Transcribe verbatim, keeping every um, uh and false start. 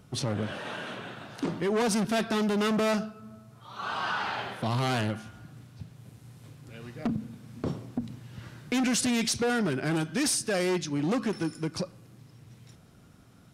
I'm sorry, but it was in fact under number five. Five. There we go. Interesting experiment. And at this stage, we look at the, the